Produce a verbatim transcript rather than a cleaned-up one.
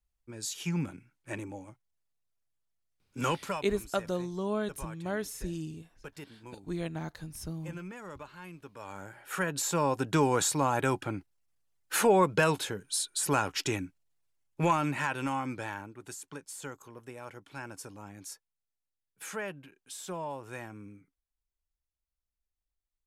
as human anymore. No problem. It is of the Lord's mercy but didn't move. That we are not consumed. In the mirror behind the bar, Fred saw the door slide open. Four belters slouched in. One had an armband with the split circle of the Outer Planets Alliance. Fred saw them